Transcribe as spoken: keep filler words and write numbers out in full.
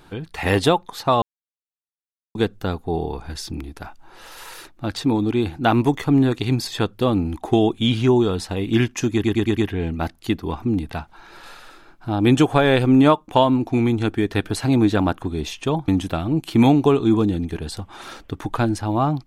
대적 사업을 하겠다고 했습니다. 마침 오늘이 남북협력에 힘쓰셨던 고 이희호 여사의 일주기를 맞기도 합니다. 아, 민족화해협력 범국민협의회 대표 상임의장 맡고 계시죠. 민주당 김홍걸 의원 연결해서 또 북한 상황